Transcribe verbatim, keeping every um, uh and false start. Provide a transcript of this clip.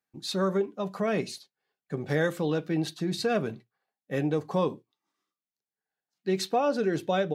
servant of Christ. Compare Philippians two seven. End of quote. The Expositor's Bible